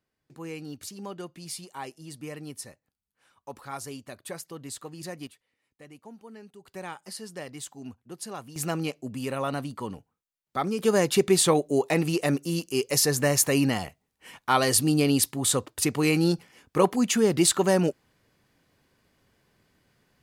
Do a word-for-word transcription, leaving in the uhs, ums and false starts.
připojení přímo do P C I E sběrnice. Obcházejí tak často diskový řadič, tedy komponentu, která S S D diskům docela významně ubírala na výkonu. Paměťové čipy jsou u N V M e i S S D stejné, ale zmíněný způsob připojení propůjčuje diskovému